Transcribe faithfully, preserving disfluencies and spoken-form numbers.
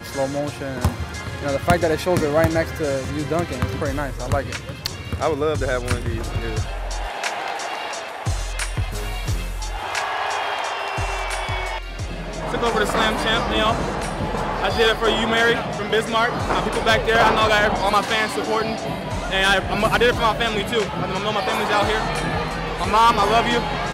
Slow motion. You know, the fact that it shows it right next to you dunking is pretty nice. I like it. I would love to have one of these. Yeah. Took over the Slam Champ, you know. I did it for you, Mary, from Bismarck. My people back there, I know I got all my fans supporting. And I, I did it for my family too. I know my family's out here. My mom, I love you.